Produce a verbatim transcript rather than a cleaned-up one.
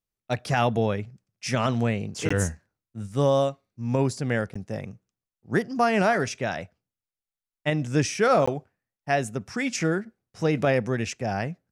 a cowboy, John Wayne. Sure. It's the most American thing. Written by an Irish guy. And the show has the preacher, played by a British guy,